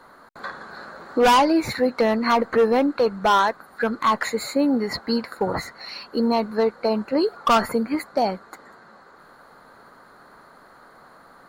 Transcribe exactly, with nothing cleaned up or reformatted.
Wally's return had prevented Bart from accessing the Speed Force, inadvertently causing his death.